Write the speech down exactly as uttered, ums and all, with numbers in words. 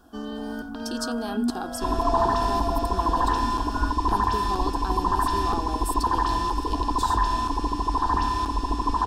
teaching them to observe all that I have commanded you. And behold, I am with you always to the end of the age.